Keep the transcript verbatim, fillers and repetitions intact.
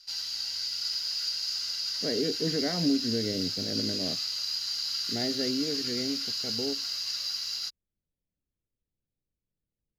Eu, eu jogava muito videogame quando era menor. Mas aí o videogame acabou